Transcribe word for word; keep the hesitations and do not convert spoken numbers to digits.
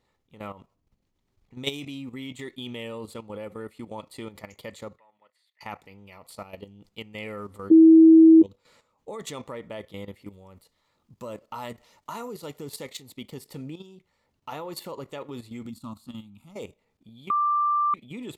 you know, maybe read your emails and whatever if you want to and kind of catch up on what's happening outside in, in their world, or jump right back in if you want. But I I always like those sections because to me, I always felt like that was Ubisoft saying, hey, you, you just